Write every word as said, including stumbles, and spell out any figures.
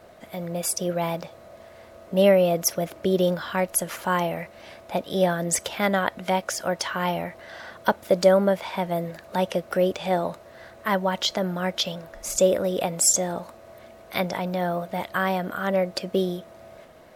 and misty red, myriads with beating hearts of fire that eons cannot vex or tire. Up the dome of heaven, like a great hill, I watch them marching, stately and still, and I know that I am honored to be